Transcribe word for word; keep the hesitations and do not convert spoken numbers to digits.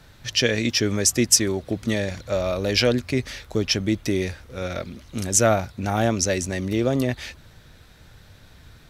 će ići u investiciju kupnje ležaljki koje će biti za najam, za iznajmljivanje.